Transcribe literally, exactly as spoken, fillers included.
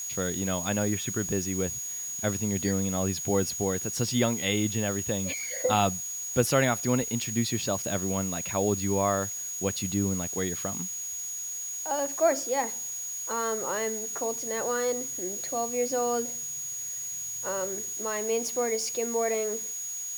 for, you know, I know you're super busy with everything you're doing and all these board sports at such a young age and everything. Uh, but starting off, do you want to introduce yourself to everyone, like how old you are, what you do, and like where you're from? Uh, of course, yeah. Um, I'm Colton Etwine. I'm twelve years old. Um, my main sport is skimboarding.